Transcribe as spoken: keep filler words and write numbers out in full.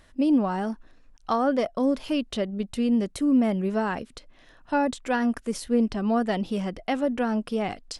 Meanwhile, all the old hatred between the two men revived. Herd drank this winter more than he had ever drunk yet.